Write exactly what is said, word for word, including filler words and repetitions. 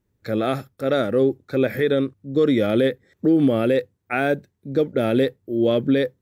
kala ah Qaraarow, Kala Xiran, Goryaale, Dhuumaale, Caad, Gabdhaale, Waable,